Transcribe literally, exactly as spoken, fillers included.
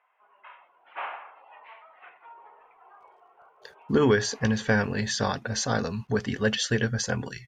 Lewis and his family sought asylum with the Legislative Assembly.